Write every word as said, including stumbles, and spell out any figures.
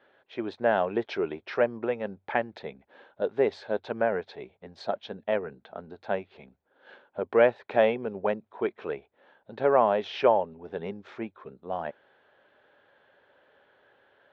She was now literally trembling and panting at this her temerity in such an errant undertaking. Her breath came and went quickly, and her eyes shone with an infrequent light.